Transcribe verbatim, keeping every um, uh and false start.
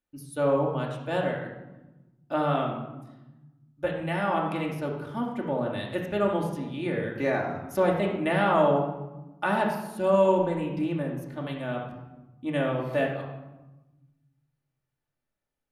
so much better. Um, but now I'm getting so comfortable in it. It's been almost a year. So I think now I have so many demons coming up, you know, that